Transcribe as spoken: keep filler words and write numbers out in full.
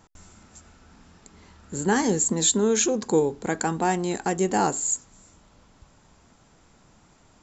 знаю смешную шутку про компанию адидас